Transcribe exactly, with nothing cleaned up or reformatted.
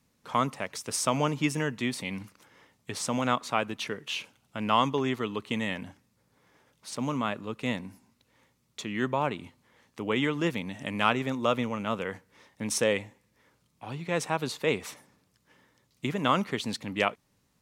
Context, the someone he's introducing is someone outside the church, a non-believer looking in. Someone might look in to your body, the way you're living and not even loving one another, and say, all you guys have is faith. Even non-Christians can be out